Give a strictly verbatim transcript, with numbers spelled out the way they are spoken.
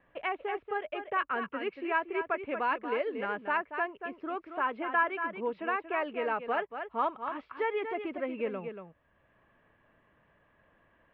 ISS पर एकटा अंतरिक्ष यात्री पठेबाक लेल नासाक संग इसरोक साझेदारीक घोषणा कयल गेला पर हम आश्चर्यचकित रहि गेलहुँ।